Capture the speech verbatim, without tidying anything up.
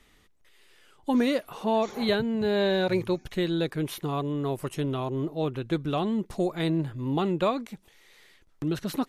Og vi har igjen eh, ringt opp til kunstneren og forkynneren Odd Dubland på en mandag. Vi skal snakke